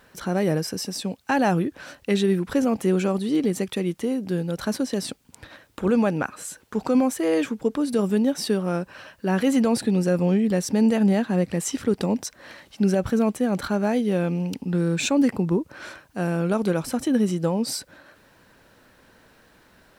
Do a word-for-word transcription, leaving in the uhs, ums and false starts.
Je travaille à l'association À la rue et je vais vous présenter aujourd'hui les actualités de notre association pour le mois de mars. Pour commencer, je vous propose de revenir sur euh, la résidence que nous avons eue la semaine dernière avec la Scie Flottante, qui nous a présenté un travail euh, de chant des combos euh, lors de leur sortie de résidence.